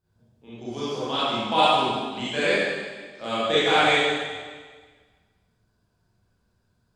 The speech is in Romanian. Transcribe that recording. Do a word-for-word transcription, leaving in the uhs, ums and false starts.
Un cuvânt format din patru litere pe care